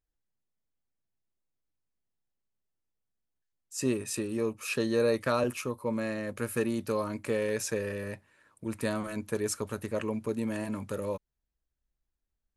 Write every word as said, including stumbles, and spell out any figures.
Sì, sì, io sceglierei calcio come preferito, anche se ultimamente riesco a praticarlo un po' di meno, però